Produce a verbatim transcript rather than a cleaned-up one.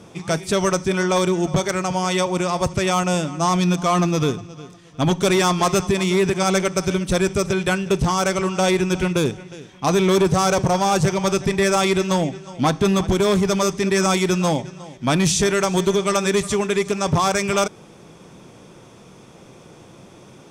ഈ കച്ചവടത്തിനുള്ള ഒരു ഉപകരണമായ ഒരു അവസ്ഥയാണ് നാം ഇന്ന് കാണുന്നത്. നമുക്കറിയാം, മതത്തിന് ഏത് കാലഘട്ടത്തിലും ചരിത്രത്തിൽ രണ്ട് ധാരകൾ ഉണ്ടായിരുന്നിട്ടുണ്ട്. അതിൽ ഒരു ധാര പ്രവാചക മതത്തിൻ്റെതായിരുന്നു, മറ്റൊന്ന് പുരോഹിത മതത്തിൻ്റെതായിരുന്നു. മനുഷ്യരുടെ മുതുകുകളെ നിരിച്ചുകൊണ്ടിരിക്കുന്ന ഭാരങ്ങൾ